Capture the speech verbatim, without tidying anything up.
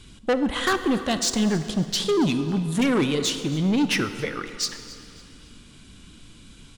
What would happen if that standard continued would vary as human nature varies.